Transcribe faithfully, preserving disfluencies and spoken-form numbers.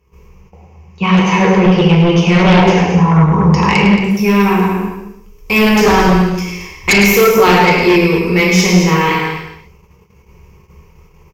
Yeah, it's heartbreaking, and we carry that for a long, long time. Yeah. And um, I'm so glad that you mentioned that